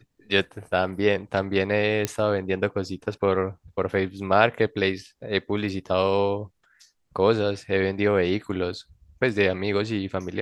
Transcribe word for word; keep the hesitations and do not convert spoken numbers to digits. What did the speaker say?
Yo t- también, también he estado vendiendo cositas por, por Facebook Marketplace, he publicitado cosas, he vendido vehículos, pues de amigos y familiares.